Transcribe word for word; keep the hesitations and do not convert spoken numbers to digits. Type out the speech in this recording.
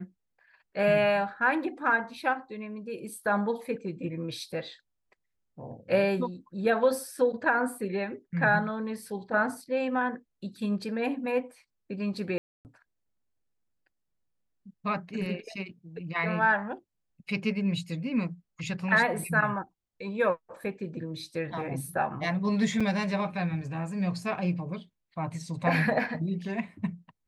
Ee, hangi padişah döneminde İstanbul fethedilmiştir? O Ee, çok. Yavuz Sultan Selim, Hı hı. Kanuni Sultan Süleyman, ikinci Mehmet, birinci Bey. Fat- e, şey Fikrin yani var mı? fethedilmiştir değil mi? Ha, Kuşatılmıştır demiyor. İstanbul e, yok, fethedilmiştir diyor Tamam. İstanbul. Yani bunu düşünmeden cevap vermemiz lazım yoksa ayıp olur. Fatih Sultan Mehmet tabii ki.